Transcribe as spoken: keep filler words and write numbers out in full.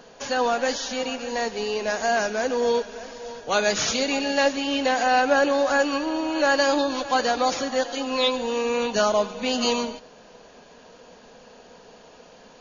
وبشر الذين آمنوا وبشر الذين آمنوا أن لهم قدم صدق عند ربهم